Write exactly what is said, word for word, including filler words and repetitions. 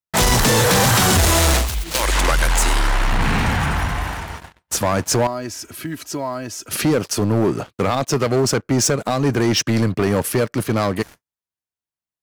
zwei zu eins, fünf zu eins, vier zu null. Der H C Davos hat bisher alle drei Spiele im Playoff-Viertelfinale